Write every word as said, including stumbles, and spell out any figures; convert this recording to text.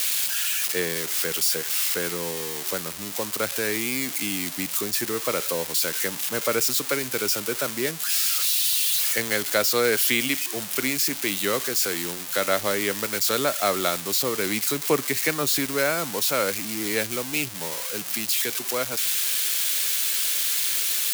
eh, per se. Pero bueno, es un contraste ahí y Bitcoin sirve para todos. O sea que me parece súper interesante también. En el caso de Philip, un príncipe y yo, que se dio un carajo ahí en Venezuela, hablando sobre Bitcoin, porque es que nos sirve a ambos, ¿sabes? Y es lo mismo, el pitch que tú puedes hacer.